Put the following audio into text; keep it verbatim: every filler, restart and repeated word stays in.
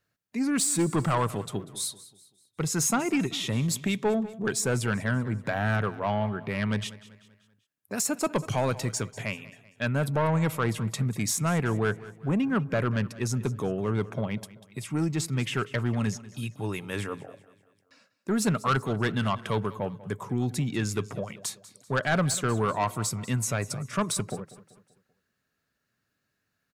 These are super powerful tools. But a society that shames people, where it says they're inherently bad or wrong or damaged, that sets up a politics of pain. And that's borrowing a phrase from Timothy Snyder, where winning or betterment isn't the goal or the point. It's really just to make sure everyone is equally miserable. There was an article written in October called "The Cruelty is the Point," where Adam Serwer offers some insights on Trump support.